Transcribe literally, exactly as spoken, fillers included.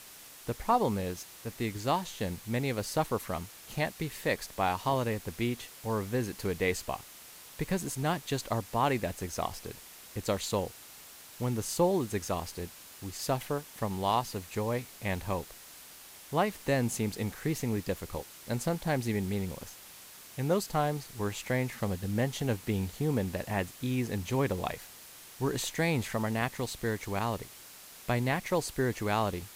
The problem is that the exhaustion many of us suffer from can't be fixed by a holiday at the beach or a visit to a day spa. Because it's not just our body that's exhausted, it's our soul. When the soul is exhausted, we suffer from loss of joy and hope. Life then seems increasingly difficult, and sometimes even meaningless. In those times, we're estranged from a dimension of being human that adds ease and joy to life. We're estranged from our natural spirituality. By natural spirituality,